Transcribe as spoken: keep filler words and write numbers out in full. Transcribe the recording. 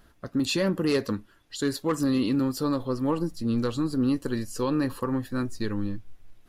Отмечаем при этом, что использование инновационных возможностей не должно заменить традиционные формы финансирования.